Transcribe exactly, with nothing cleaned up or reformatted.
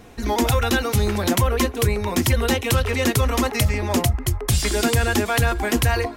Ahora da lo mismo, el amor y el turismo, diciéndole que no es que viene con romanticismo. Si te dan ganas de bailar, pues dale.